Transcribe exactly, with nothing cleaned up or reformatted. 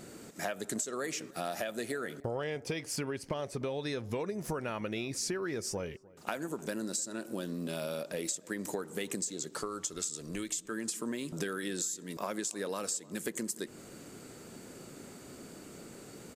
have the consideration, uh, have the hearing. Moran takes the responsibility of voting for a nominee seriously. I've never been in the Senate when uh, a Supreme Court vacancy has occurred, so this is a new experience for me. There is, I mean, obviously a lot of significance that